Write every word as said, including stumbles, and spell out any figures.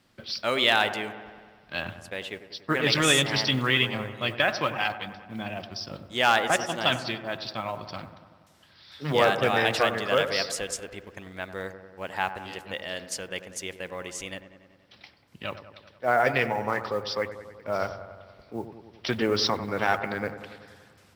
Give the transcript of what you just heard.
Oh yeah, I do. Yeah, that's very true. It's really interesting reading it. Like that's what happened in that episode. Yeah, it's, I it's sometimes nice. do that, just not all the time. Yeah, no, I, I try to do that every episode so that people can remember what happened at the end, so they can see if they've already seen it. Yep. Uh, I name all my clips like uh, to do with something that happened in it.